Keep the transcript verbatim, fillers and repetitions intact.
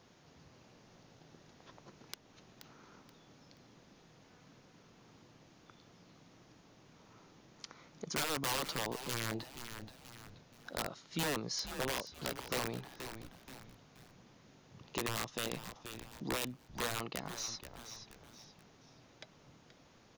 It's rather volatile and uh, fumes a lot like bromine, giving off a red-brown gas.